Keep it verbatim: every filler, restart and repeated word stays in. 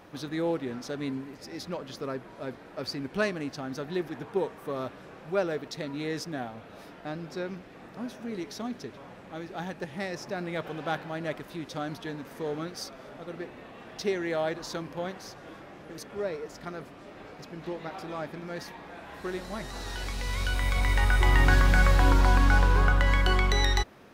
Of the audience, I mean, it's, it's not just that I've, I've, I've seen the play many times, I've lived with the book for well over ten years now, and um, I was really excited. I, was, I had the hair standing up on the back of my neck a few times during the performance. I got a bit teary-eyed at some points. It was great. It's kind of, it's been brought back to life in the most brilliant way.